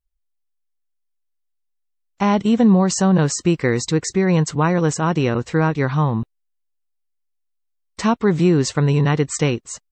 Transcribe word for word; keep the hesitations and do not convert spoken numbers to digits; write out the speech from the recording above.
Add even more Sonos speakers to experience wireless audio throughout your home. Top reviews from the United States.